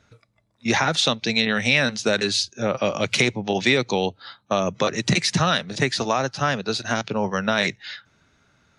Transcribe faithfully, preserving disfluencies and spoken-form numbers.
you have something in your hands that is a, a capable vehicle, uh, but it takes time. It takes a lot of time. It doesn't happen overnight.